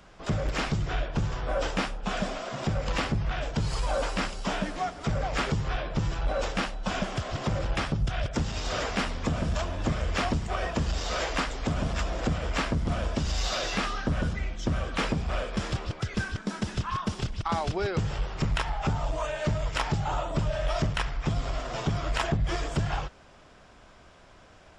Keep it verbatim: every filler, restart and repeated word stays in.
I will. I will. I will.